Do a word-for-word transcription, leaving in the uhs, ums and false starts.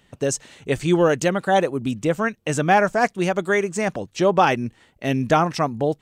this. If he were a Democrat, it would be different. As a matter of fact, we have a great example. Joe Biden and Donald Trump both